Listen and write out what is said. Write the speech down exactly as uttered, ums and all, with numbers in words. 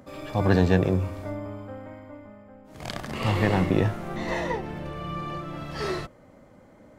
soal perjanjian ini. Maafin Abi ya.